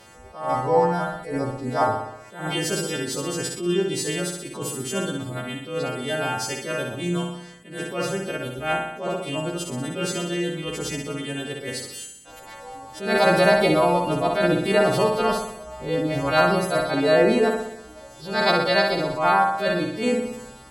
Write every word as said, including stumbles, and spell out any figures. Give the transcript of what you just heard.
Tarragona, el Hospital. También se realizó los estudios, diseños y construcción del mejoramiento de la vía La Acequia de Molino, en el cual se intervendrán cuatro kilómetros con una inversión de diez mil ochocientos millones de pesos. Es una carretera que no, nos va a permitir a nosotros eh, mejorar nuestra calidad de vida. Es una carretera que nos va a permitir